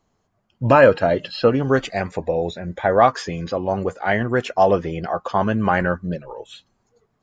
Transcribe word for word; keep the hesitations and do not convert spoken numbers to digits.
Biotite, sodium-rich amphiboles and pyroxenes along with iron-rich olivine are common minor minerals.